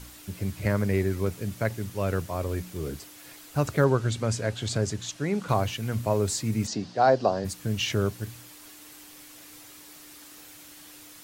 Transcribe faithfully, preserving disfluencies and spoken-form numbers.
and contaminated with infected blood or bodily fluids. Healthcare workers must exercise extreme caution and follow C D C guidelines to ensure